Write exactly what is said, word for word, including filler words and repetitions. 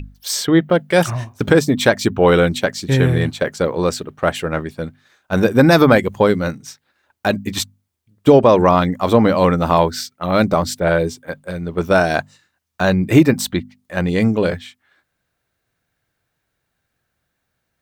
sweep, I guess. Oh. The person who checks your boiler and checks your yeah. chimney and checks out all the sort of pressure and everything. And they, they never make appointments. And it just, doorbell rang. I was on my own in the house. And I went downstairs and they were there. And he didn't speak any English.